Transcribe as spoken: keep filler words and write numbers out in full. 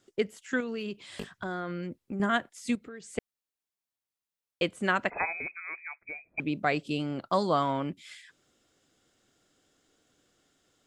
it's truly um, not super safe. It's not the kind of to be biking alone.